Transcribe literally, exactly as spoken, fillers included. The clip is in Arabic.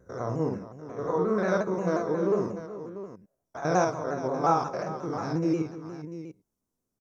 يرون يقولون لكم ويقولون ألا تعرفوا الله فأنتم عني